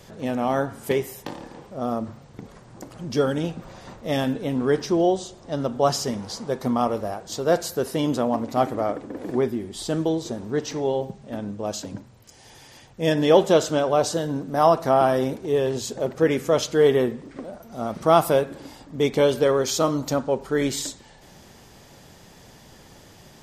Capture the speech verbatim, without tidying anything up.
in our faith um, journey, and in rituals and the blessings that come out of that. So that's the themes I want to talk about with you: symbols and ritual and blessing. In the Old Testament lesson, Malachi is a pretty frustrated uh, prophet because there were some temple priests